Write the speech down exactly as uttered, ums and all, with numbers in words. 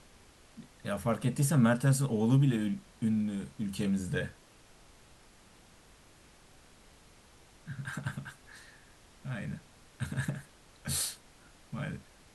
Ya fark ettiysen Mertens'in oğlu bile ül- ünlü ülkemizde. Aynen. Maalesef.